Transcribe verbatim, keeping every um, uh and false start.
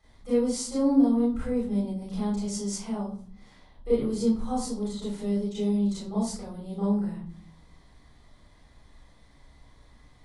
There was still no improvement in the Countess's health, but it was impossible to defer the journey to Moscow any longer.